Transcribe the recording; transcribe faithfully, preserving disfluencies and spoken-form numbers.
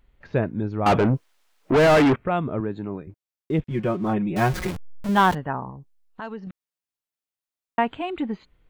accent, Miz Robin. Where are you from originally, if you don't mind me asking? Not at all. I was... I came to the...